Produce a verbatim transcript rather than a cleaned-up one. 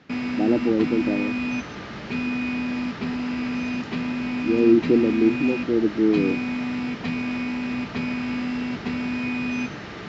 van a poder contraer. Yo hice lo mismo porque